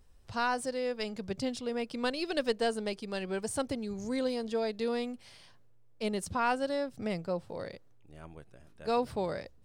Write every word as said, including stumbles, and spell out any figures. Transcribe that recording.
positive and could potentially make you money, even if it doesn't make you money, but if it's something you really enjoy doing and it's positive, man, go for it. Yeah, I'm with that. Definitely. Go for it.